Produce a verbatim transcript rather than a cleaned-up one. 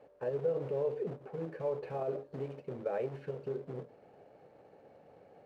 Alberndorf im Pulkautal liegt im Weinviertel im